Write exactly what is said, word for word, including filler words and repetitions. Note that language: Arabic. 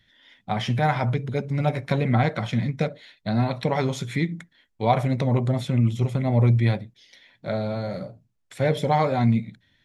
عشان كده انا حبيت بجد ان انا اجي اتكلم معاك، عشان انت يعني انا اكتر واحد واثق فيك، وعارف ان انت مريت بنفس الظروف اللي انا مريت بيها دي. آه فهي بصراحه يعني